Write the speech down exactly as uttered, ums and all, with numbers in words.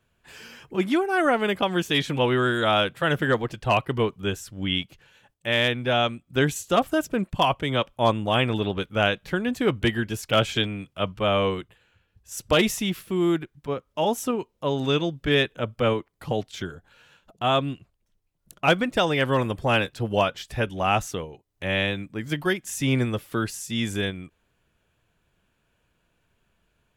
Well, you and I were having a conversation while we were uh, trying to figure out what to talk about this week. And um, there's stuff that's been popping up online a little bit that turned into a bigger discussion about spicy food, but also a little bit about culture. Um, I've been telling everyone on the planet to watch Ted Lasso. And like, there's a great scene in the first season